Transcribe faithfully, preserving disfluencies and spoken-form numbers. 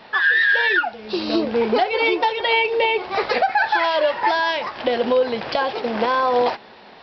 Ding ding ding ding ding ding. How to fly? Để là môn lịch tra trường nào?